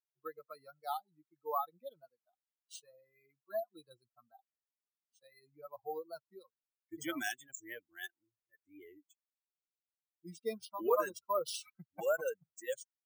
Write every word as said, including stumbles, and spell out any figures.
bring up a young guy, you could go out and get another guy. Say Brantley doesn't come back. Say you have a hole at left field. Could you, you know? imagine if we had Brantley at D H? These games probably aren't as close. What a diff-